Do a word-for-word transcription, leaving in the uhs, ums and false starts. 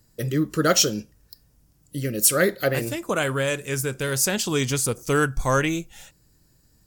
in new production units, right? I mean, I think what I read is that they're essentially just a third party